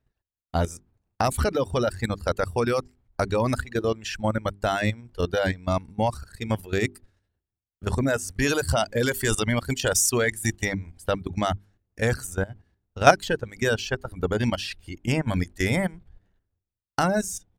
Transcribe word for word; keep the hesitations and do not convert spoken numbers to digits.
אז אף אחד לא יכול להכין אותך, אתה יכול להיות הגאון הכי גדול מ-שמונה מאתיים, אתה יודע, עם המוח הכי מבריק, ויכולים להסביר לך אלף יזמים אחרים שעשו אקזיטים, סתם דוגמה, איך זה, רק כשאתה מגיע לשטח, מדבר עם משקיעים אמיתיים, אז